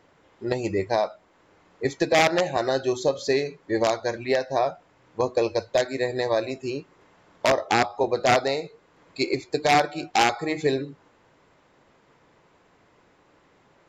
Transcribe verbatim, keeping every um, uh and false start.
नहीं देखा। इफ्तिकार ने हाना जोसेफ से विवाह कर लिया था। वह कलकत्ता की रहने वाली थी। और आपको बता दें कि इफ्तिकार की आखिरी फिल्म